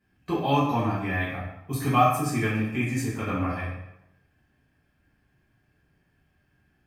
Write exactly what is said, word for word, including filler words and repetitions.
तो और कौन आगे आएगा। उसके बाद से सीरियल ने तेजी से कदम बढ़ाए।